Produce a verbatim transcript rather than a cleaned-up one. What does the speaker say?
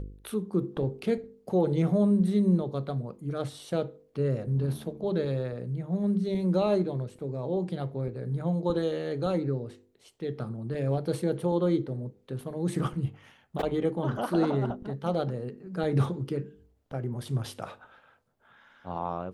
着くと結構日本人の方もいらっしゃって、で、そこで日本人ガイドの人が大きな声で日本語でガイドをししてたので、私がちょうどいいと思ってその後ろに紛れ込んでついていって、ただでガイドを受けたりもしました。ああ、